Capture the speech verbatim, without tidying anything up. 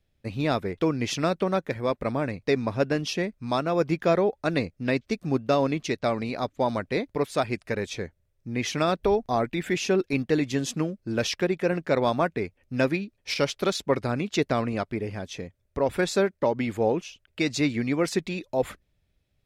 નહીં આવે તો નિષ્ણાતોના કહેવા પ્રમાણે તે મહદઅંશે માનવ અધિકારો અને નૈતિક મુદ્દાઓની ચેતવણી આપવા માટે પ્રોત્સાહિત કરે છે. નિષ્ણાતો આર્ટિફિશિયલ ઇન્ટેલિજન્સનું લશ્કરીકરણ કરવા માટે નવી શસ્ત્ર સ્પર્ધાની ચેતવણી આપી રહ્યા છે. પ્રોફેસર ટોબી વોલ્શ, કે જે યુનિવર્સિટી ઓફ